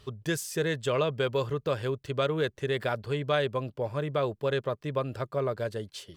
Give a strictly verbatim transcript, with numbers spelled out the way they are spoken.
ଉଦ୍ଦେଶ୍ୟରେ ଜଳ ବ୍ୟବହୃତ ହେଉଥିବାରୁ ଏଥିରେ ଗାଧୋଇବା ଏବଂ ପହଁରିବା ଉପରେ ପ୍ରତିବନ୍ଧକ ଲଗାଯାଇଛି ।